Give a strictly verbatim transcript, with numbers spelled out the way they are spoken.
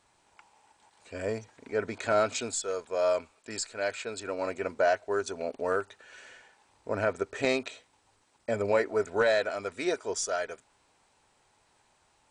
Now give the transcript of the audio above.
Okay, you got to be conscious of uh, these connections. You don't want to get them backwards, it won't work. You want to have the pink and the white with red on the vehicle side of